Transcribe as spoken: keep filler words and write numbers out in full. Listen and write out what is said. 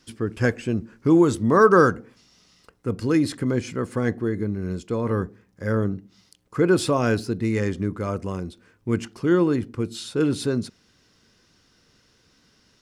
protection, who was murdered. The police commissioner, Frank Regan, and his daughter, Erin, criticized the D A's new guidelines, which clearly puts citizens